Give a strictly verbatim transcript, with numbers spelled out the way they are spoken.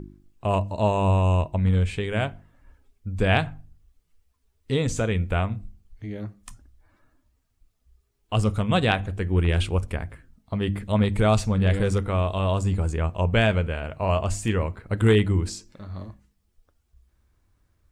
a, a, a minőségre, de én szerintem igen. azok a nagy árkategóriás vodkák, amik, amikre azt mondják, igen. hogy azok a, a, az igazi, a Belvedere, a, a Ciroc, a Grey Goose. Aha.